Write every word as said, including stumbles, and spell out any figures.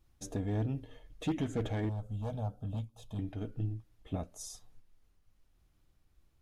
werden. Titelverteidiger Vienna belegt den dritten Platz.